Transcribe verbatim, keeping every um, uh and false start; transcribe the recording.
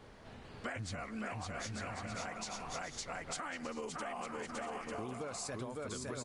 Better not. Right, right, right. Time will move on. Reverse set off for the